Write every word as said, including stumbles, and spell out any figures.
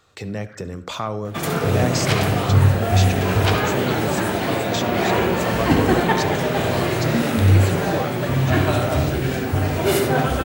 connect and empower the backstage of the ministry from our